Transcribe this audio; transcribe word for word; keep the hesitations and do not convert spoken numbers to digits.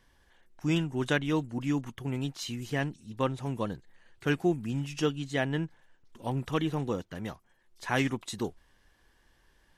부인 로자리오 무리오 부통령이 지휘한 이번 선거는 결코 민주적이지 않는 엉터리 선거였다며 자유롭지도